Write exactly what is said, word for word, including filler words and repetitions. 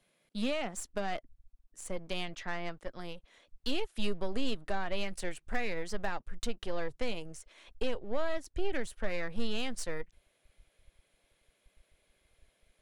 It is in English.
"Yes, but," said Dan triumphantly, "if you believe God answers prayers about particular things, it was Peter's prayer he answered."